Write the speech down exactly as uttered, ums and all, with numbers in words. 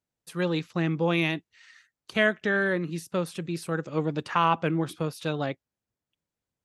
It's really flamboyant character, and he's supposed to be sort of over the top, and we're supposed to like